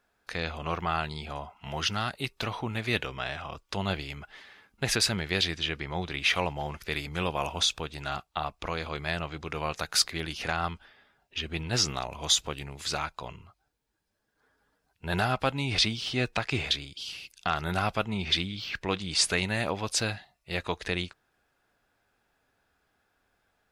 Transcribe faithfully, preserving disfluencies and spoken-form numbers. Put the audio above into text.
nějakého normálního, možná i trochu nevědomého, to nevím. Nechce se mi věřit, že by moudrý Šalomoun, který miloval Hospodina a pro jeho jméno vybudoval tak skvělý chrám, že by neznal Hospodinův zákon. Nenápadný hřích je taky hřích a nenápadný hřích plodí stejné ovoce jako který